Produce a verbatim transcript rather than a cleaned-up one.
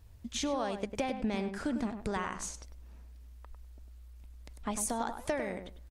joy the dead men could not blast. I saw a third,